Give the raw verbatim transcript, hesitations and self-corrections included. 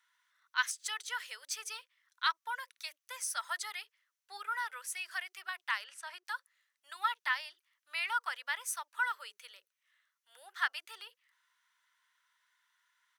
ଆଶ୍ଚର୍ଯ୍ୟ ହେଉଛି ଯେ ଆପଣ କେତେ ସହଜରେ ପୁରୁଣା ରୋଷେଇ ଘରେ ଥିବା ଟାଇଲ୍ ସହିତ ନୂଆ ଟାଇଲ୍ ମେଳ କରିବାରେ ସଫଳ ହୋଇଥିଲେ। ମୁଁ ଭାବିଥିଲି